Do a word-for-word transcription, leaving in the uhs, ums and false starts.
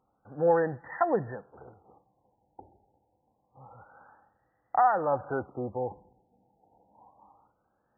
more intelligently. I love church people.